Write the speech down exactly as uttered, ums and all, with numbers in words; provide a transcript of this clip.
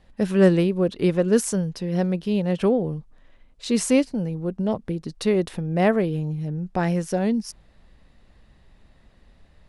If Lily would ever listen to him again at all, she certainly would not be deterred from marrying him by his own